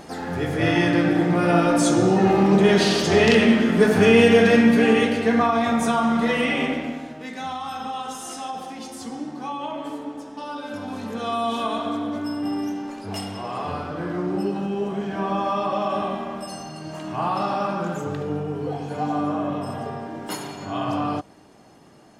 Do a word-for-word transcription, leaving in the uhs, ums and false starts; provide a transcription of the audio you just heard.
Wir werden immer zu dir stehen, wir werden den Weg gemeinsam gehen, egal was auf dich zukommt. Halleluja, Halleluja, Halleluja.